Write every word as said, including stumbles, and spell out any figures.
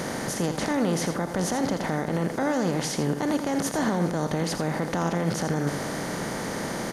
the attorneys who represented her in an earlier suit and against the home builders where her daughter and son-in-law